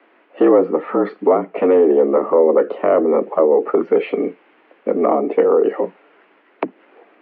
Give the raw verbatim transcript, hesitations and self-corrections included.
He was the first Black Canadian to hold a cabinet-level position in Ontario.